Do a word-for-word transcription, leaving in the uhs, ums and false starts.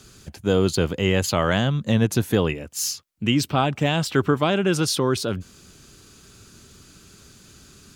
those of A S R M and its affiliates. These podcasts are provided as a source of